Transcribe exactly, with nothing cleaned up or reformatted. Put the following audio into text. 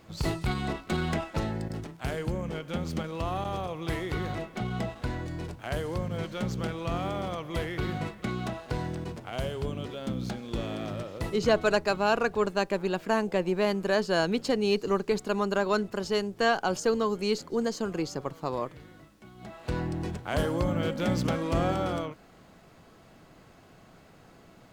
I wanna dance my lovely, I wanna dance my lovely, I wanna dance in love. I ja per acabar, recordar que a Vilafranca divendres a mitjanit l'Orquestra Mondragón presenta el seu nou disc Una sonrisa, por favor. I wanna dance my love.